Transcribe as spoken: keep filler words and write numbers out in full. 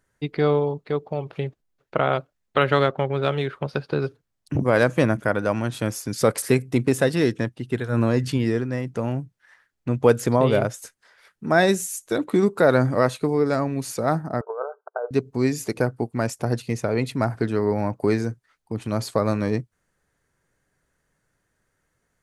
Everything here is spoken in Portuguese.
E que eu, que eu compre pra, pra jogar com alguns amigos, com certeza. Vale a pena, cara, dar uma chance. Só que você tem que pensar direito, né? Porque querendo ou não é dinheiro, né? Então não pode ser mal Sim. gasto. Mas tranquilo, cara. Eu acho que eu vou lá almoçar agora. Aí depois, daqui a pouco, mais tarde, quem sabe, a gente marca de jogar alguma coisa. Continuar se falando aí.